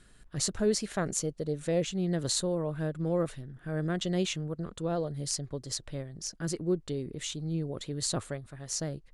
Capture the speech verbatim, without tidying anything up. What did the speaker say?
I suppose he fancied that if Virginie never saw or heard more of him, her imagination would not dwell on his simple disappearance, as it would do if she knew what he was suffering for her sake.